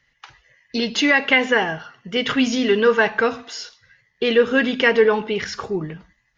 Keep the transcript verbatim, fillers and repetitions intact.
Il tua Quasar, détruisit le Nova Corps et le reliquat de l'Empire Skrull.